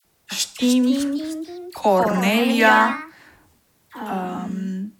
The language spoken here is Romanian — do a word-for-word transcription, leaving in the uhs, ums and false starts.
știind Cornelia um,